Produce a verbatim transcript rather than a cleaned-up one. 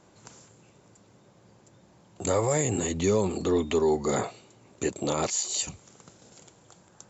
давай найдем друг друга пятнадцать